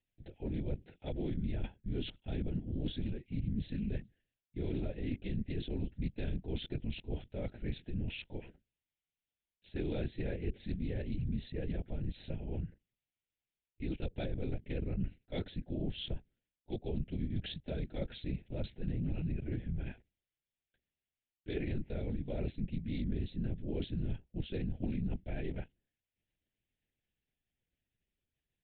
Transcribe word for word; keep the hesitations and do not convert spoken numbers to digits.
olivat avoimia myös aivan uusille ihmisille, joilla ei kenties ollut mitään kosketuskohtaa kristinuskoon. Sellaisia etsiviä ihmisiä Japanissa on. Iltapäivällä kerran kaksi kuussa kokoontui yksi tai kaksi lasten englannin ryhmää. Perjantai oli varsinkin viimeisinä vuosina usein hulinapäivä.